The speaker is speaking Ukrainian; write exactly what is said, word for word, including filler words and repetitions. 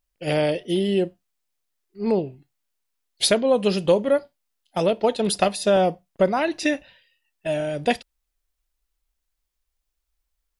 Е, і, ну, все було дуже добре, але потім стався пенальті. Е, дехто